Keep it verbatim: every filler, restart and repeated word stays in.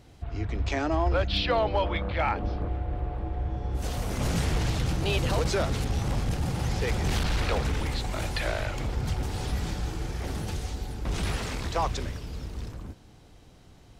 You can count on? Let's show them what we got. Need help? What's up? Take it. Don't waste my time. Talk to me.